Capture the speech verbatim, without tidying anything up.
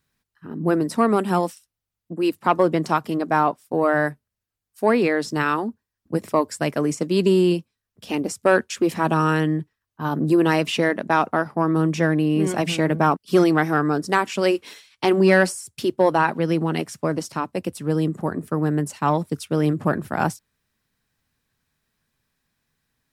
um, women's hormone health, we've probably been talking about for four years now with folks like Alisa Vitti, Candace Birch we've had on. Um, you and I have shared about our hormone journeys. Mm-hmm. I've shared about healing my hormones naturally. And we are people that really want to explore this topic. It's really important for women's health. It's really important for us.